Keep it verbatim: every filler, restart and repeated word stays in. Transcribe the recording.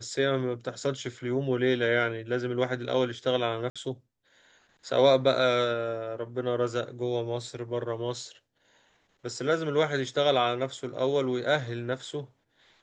بس هي ما بتحصلش في يوم وليلة، يعني لازم الواحد الأول يشتغل على نفسه، سواء بقى ربنا رزق جوه مصر بره مصر. بس لازم الواحد يشتغل على نفسه الأول ويأهل نفسه